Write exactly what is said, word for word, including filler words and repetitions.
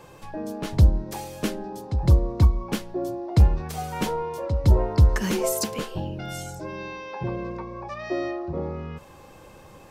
Ghost Beats.